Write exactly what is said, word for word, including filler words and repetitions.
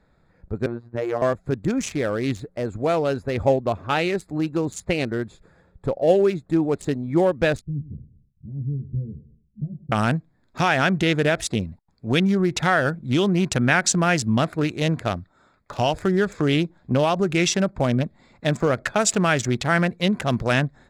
because they are fiduciaries as well as they hold the highest legal standards to always do what's in your best interest. John, hi, I'm David Epstein. When you retire, you'll need to maximize monthly income. Call for your free, no-obligation appointment, and for a customized retirement income plan,